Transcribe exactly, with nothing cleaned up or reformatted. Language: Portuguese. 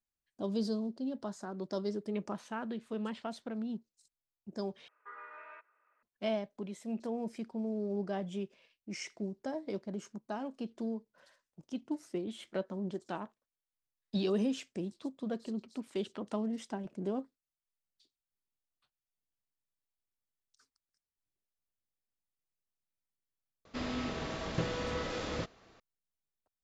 Talvez eu não tenha passado, ou talvez eu tenha passado e foi mais fácil para mim. Então, é, por isso então eu fico num lugar de escuta, eu quero escutar o que tu, o que tu fez para estar onde tá, e eu respeito tudo aquilo que tu fez para estar onde está, entendeu?